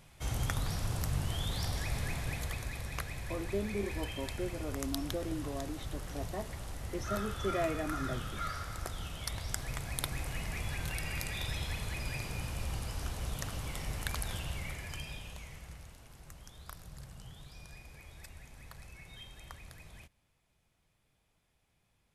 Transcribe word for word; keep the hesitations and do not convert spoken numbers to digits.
Oldenburgoko Pedroren ondorengo aristokratak ezagutzera eraman gaitu.